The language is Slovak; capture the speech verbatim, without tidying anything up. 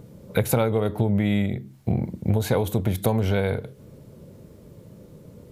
extraligové kluby musia ustúpiť v tom, že